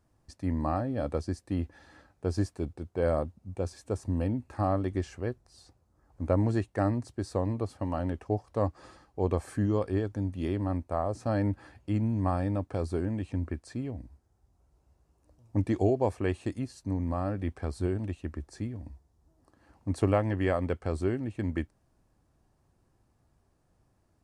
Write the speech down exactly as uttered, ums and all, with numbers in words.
ist die Maya, das ist, die, das, ist der, der, das ist das mentale Geschwätz. Und da muss ich ganz besonders für meine Tochter oder für irgendjemand da sein in meiner persönlichen Beziehung. Und die Oberfläche ist nun mal die persönliche Beziehung. Und solange wir an der persönlichen Beziehung